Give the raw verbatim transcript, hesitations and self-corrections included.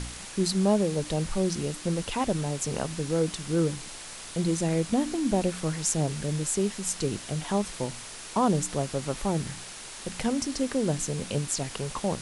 whose mother looked on poesy as the macadamizing of the road to ruin, and desired nothing better for her son than the safe estate and healthful, honest life of a farmer, had come to take a lesson in stacking corn.